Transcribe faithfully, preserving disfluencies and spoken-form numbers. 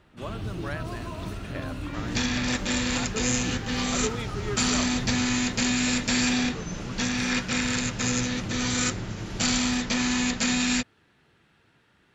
One of them ran down to the cab crying, "I believe, I believe for yourself."